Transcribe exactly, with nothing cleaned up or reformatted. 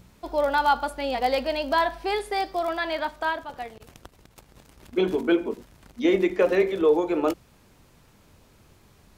तो कोरोना वापस नहीं आएगा, लेकिन एक बार फिर से कोरोना ने रफ्तार पकड़ ली। बिल्कुल बिल्कुल यही दिक्कत है कि लोगों के मन